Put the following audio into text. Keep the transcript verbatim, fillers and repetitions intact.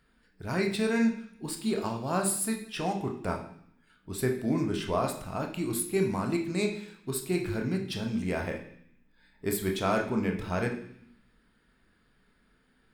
रायचरण उसकी आवाज से चौंक उठता। उसे पूर्ण विश्वास था कि उसके मालिक ने उसके घर में जन्म लिया है। इस विचार को निर्धारित